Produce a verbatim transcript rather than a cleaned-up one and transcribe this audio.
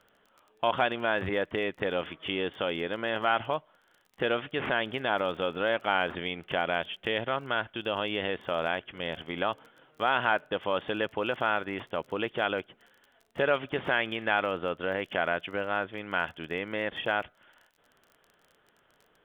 آخرین وضعیت ترافیکی سایر محورها: ترافیک سنگین در آزادراه قزوین کرج تهران، محدوده های حصارک مهرویلا و حد فاصل پل فردیس تا پل کلاک. ترافیک سنگین در آزادراه کرج به قزوین، محدوده مهرشهر